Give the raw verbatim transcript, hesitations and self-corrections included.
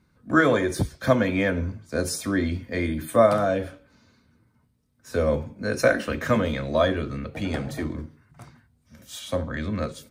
really it's coming in, that's three eighty-five. So it's actually coming in lighter than the P M two. For some reason, that's